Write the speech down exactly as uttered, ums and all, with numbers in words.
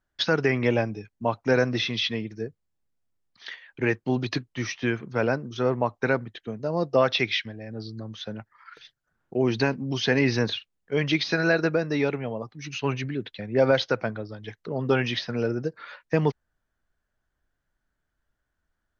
İşler dengelendi. McLaren de işin içine girdi. Red Bull bir tık düştü falan. Bu sefer McLaren bir tık önde ama daha çekişmeli en azından bu sene. O yüzden bu sene izlenir. Önceki senelerde ben de yarım yamalaktım. Çünkü sonucu biliyorduk yani. Ya Verstappen kazanacaktı. Ondan önceki senelerde de Hamilton